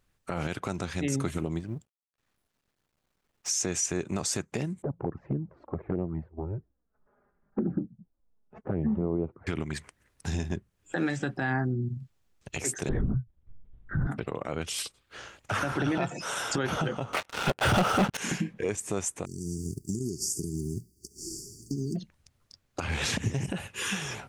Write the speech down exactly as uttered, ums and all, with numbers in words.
A ver cuánta gente Sí, escogió lo mismo. Sese- no, setenta por ciento escogió lo mismo, ¿eh? Está bien, yo voy a escoger lo mismo. esta no está tan Extremo. extrema. Pero a ver. La primera es su extremo. Esta está muy extrema. A ver.